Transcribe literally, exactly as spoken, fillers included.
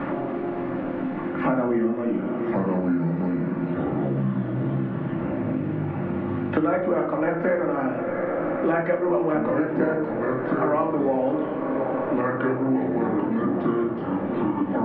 하나의 영혼이요. 하나의 영혼이요. Tonight we are connected, and I, like everyone, we are connected around the world. Like everyone, we are connected.